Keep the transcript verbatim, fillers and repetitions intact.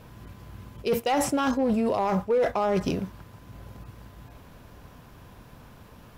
If that's not who you are, where are you?